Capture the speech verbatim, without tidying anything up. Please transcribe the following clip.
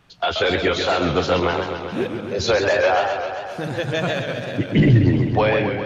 a Sergio Santos, hermano. Eso es la edad. Pueden